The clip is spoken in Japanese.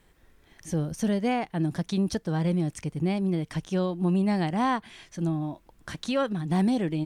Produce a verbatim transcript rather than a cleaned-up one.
そうそれであの柿にちょっと割れ目をつけてね、みんなで柿を揉みながらその柿をまあ舐める練